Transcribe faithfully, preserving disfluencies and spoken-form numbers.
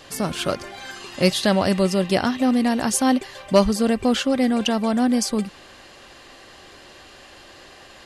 سار شد. اجتماع بزرگ اهل من العسل با حضور پرشور نوجوانان سوگ